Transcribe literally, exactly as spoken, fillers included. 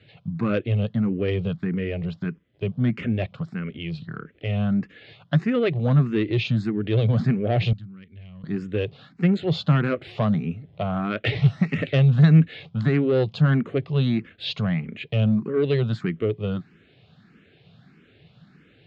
but in a in a way that they may understand, that may connect with them easier. And I feel like one of the issues that we're dealing with in Washington right now is that things will start out funny, uh, and then they will turn quickly strange. And earlier this week, both the